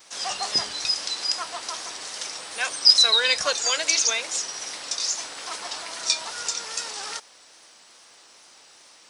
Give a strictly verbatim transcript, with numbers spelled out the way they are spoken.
Nope. So we're going to clip one of these wings.